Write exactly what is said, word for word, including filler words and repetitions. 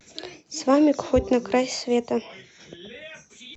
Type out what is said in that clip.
с вами хоть на край света